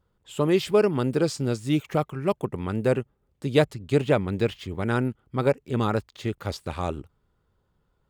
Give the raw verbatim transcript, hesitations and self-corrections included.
سومیشور مندرَس نزدیٖک چھُ اکھ لۄکُٹ مندر تہٕ یتھ گریجا مندر چھِ وَنان مگر عمارت چھِ خستہٕ حال۔